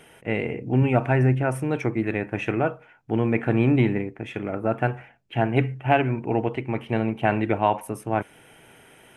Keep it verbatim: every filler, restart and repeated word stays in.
E, bunun yapay zekasını da çok ileriye taşırlar. Bunun mekaniğini de ileriye taşırlar. Zaten kendi, hep her bir robotik makinenin kendi bir hafızası var.